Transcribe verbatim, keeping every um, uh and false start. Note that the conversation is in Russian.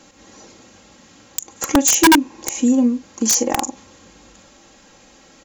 включи фильм и сериал